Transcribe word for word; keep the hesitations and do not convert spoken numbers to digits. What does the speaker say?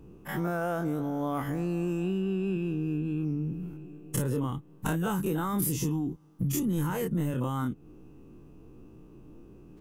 तर्जुमा, अल्लाह के नाम से शुरू जो निहायत मेहरबान